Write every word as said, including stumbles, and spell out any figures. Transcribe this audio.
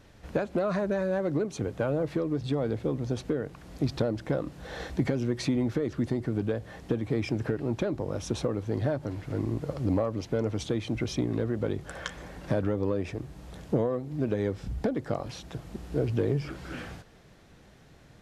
That's, now I have, I have a glimpse of it. Now they're filled with joy. They're filled with the Spirit. These times come. Because of exceeding faith, we think of the de dedication of the Kirtland Temple. That's the sort of thing happened when uh, the marvelous manifestations were seen and everybody had revelation. Or the day of Pentecost, those days.